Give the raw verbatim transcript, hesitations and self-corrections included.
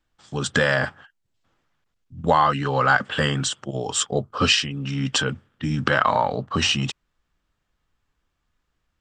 was there while you're like playing sports or pushing you to do better or pushing you